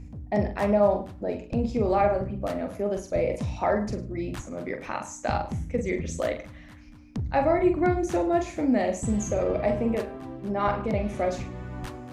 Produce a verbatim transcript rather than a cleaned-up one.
And I know, like, in Q, a lot of other people I know feel this way. It's hard to read some of your past stuff because you're just like, I've already grown so much from this. And so I think it, not getting frustrated